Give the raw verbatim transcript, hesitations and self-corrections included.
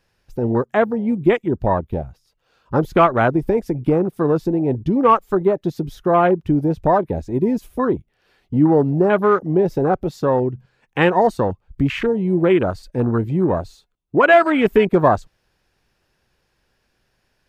and wherever you get your podcasts. I'm Scott Radley. Thanks again for listening, and do not forget to subscribe to this podcast. It is free. You will never miss an episode, and also be sure you rate us and review us, whatever you think of us.